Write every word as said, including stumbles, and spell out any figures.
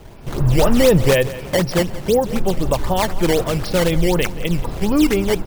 One man dead and sent four people to the hospital on Sunday morning, including a